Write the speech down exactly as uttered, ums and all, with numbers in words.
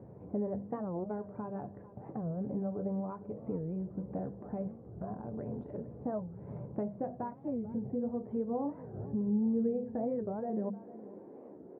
And then it's got all of our products um, in the Living Locket series with their price uh, ranges. So if I step back here, you can see the whole table. I'm really excited about it.